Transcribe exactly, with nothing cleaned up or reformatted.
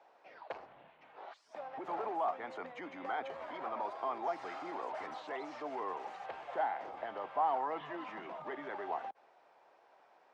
With a little luck and some juju magic, even the most unlikely hero can save the world. Tag and the power of juju. Rated everyone.